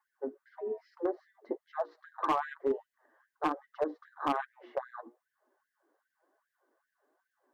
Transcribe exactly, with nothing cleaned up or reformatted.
So please listen to Justin Harvey on the Justin Harvey Show.